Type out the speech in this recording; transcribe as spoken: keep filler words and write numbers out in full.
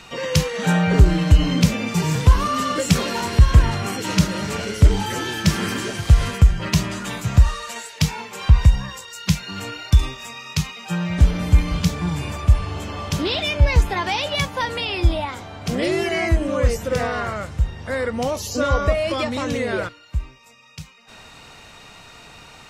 Hermosa no, bella familia. familia.